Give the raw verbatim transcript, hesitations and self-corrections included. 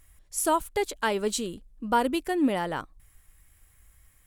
सॉफ्टटचऐवजी barbican मिळाला.